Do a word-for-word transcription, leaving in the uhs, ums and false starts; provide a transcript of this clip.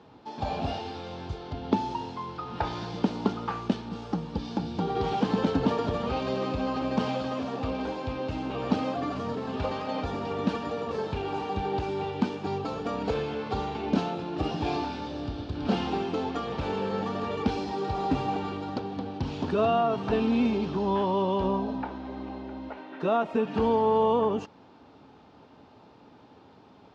Κάθε λίγο, κάθε τόσο